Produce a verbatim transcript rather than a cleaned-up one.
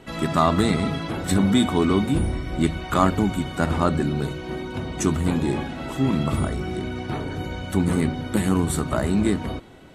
किताबें जब भी खोलोगी ये कांटों की तरह दिल में चुभेंगे, खून बहाएंगे, तुम्हें पहरों सताएंगे,